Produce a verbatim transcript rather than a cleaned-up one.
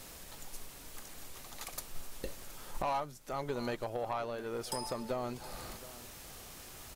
Oh, I'm, I'm gonna make a whole highlight of this once I'm done.